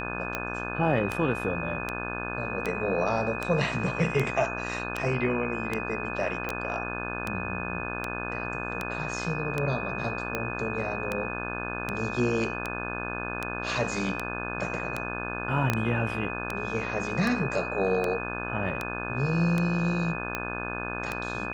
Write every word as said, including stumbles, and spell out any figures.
はい、そうですよね。なので、もう、あの、コナンの映画、大量に入れてみたりとか、であと、昔のドラマ、なんか本当にあの、逃げ恥だったかな。ああ、逃げ恥。逃げ恥、なんかこう、はい。見た気